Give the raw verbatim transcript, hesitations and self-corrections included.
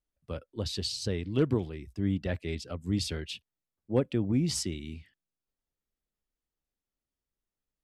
but let's just say liberally three decades of research, what do we see